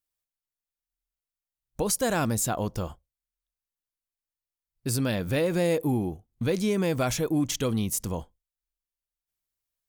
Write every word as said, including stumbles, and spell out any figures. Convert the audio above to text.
Postaráme sa o to. Sme vé vé ú. Vedieme vaše účtovníctvo.